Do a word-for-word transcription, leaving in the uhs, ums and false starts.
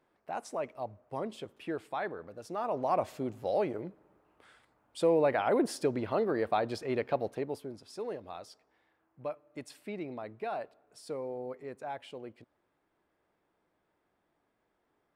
That's like a bunch of pure fiber, but that's not a lot of food volume. So like I would still be hungry if I just ate a couple tablespoons of psyllium husk, but it's feeding my gut, so it's actually